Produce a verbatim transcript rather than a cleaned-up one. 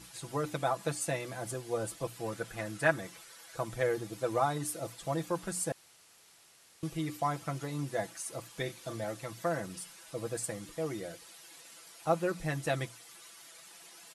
is worth about the same as it was before the pandemic, compared with the rise of twenty-four percent in the S and P five hundred index of big American firms over the same period. Other pandemic